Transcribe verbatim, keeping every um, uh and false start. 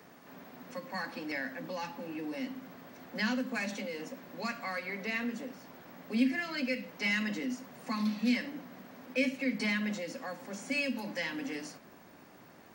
for parking there and blocking you in. Now the question is, what are your damages? Well, you can only get damages from him if your damages are foreseeable damages